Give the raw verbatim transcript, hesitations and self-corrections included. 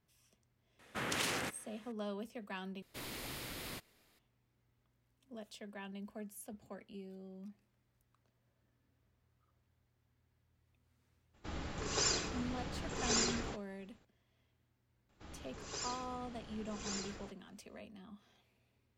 Say hello with your grounding. Let your grounding cords support you. And let your grounding cord take all that you don't want to be holding on to right now.